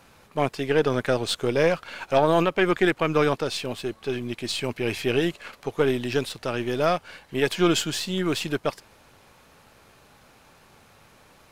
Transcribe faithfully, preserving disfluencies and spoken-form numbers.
Intégré dans un cadre scolaire. Alors on n'a pas évoqué les problèmes d'orientation, c'est peut-être une des questions périphériques, pourquoi les, les jeunes sont arrivés là, mais il y a toujours le souci aussi de partir